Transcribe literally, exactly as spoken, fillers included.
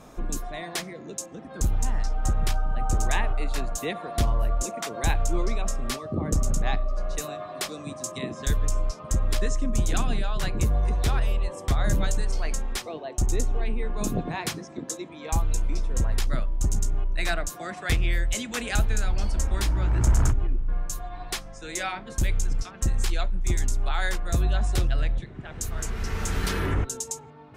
McLaren right here. Look, look at the wrap. Like the wrap is just different, bro. Like look at the wrap. Dude, we got some more cars in the back, just chilling. You feel me? Just getting service. But this can be y'all, y'all. Like if, if y'all ain't inspired by this, like bro, like this right here, bro, in the back, this could really be y'all in the future. Like bro, they got a Porsche right here. Anybody out there that wants a Porsche, bro, this is you. So y'all, I'm just making this content so y'all can be inspired, bro. We got some electric type of cars.